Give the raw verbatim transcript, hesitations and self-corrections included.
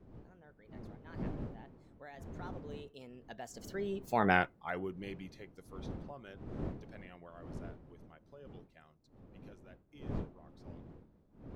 on their green decks. I'm not happy with that. Whereas probably in a best of three format, I would maybe take the first plummet, depending on where I was at with my playable count, because that is rock solid.